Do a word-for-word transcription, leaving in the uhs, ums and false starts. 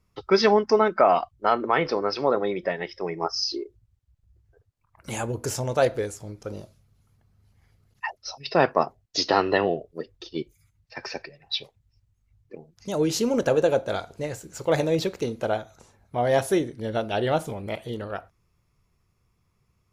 食事ほんとなんか、なん、毎日同じものでもいいみたいな人もいますし、いや、僕そのタイプです、本当に。そういう人はやっぱ時短でもう思いっきりサクサクやりましょう。でも、いや、美味しいもの食べたかったら、ね、そそこら辺の飲食店に行ったら、まあ安い値段でありますもんね、いいのが。